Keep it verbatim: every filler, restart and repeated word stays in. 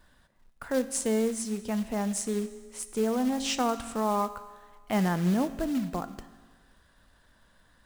Kurt says you can fancy stealing a short frock and an open bud.